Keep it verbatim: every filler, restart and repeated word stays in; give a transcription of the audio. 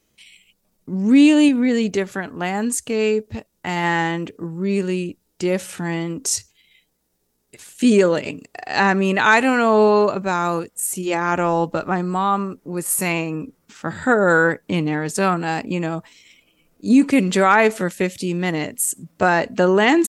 really, really different landscape and really different feeling. I mean, I don't know about Seattle, but my mom was saying for her in Arizona, you know, you can drive for fifty minutes, but the landscape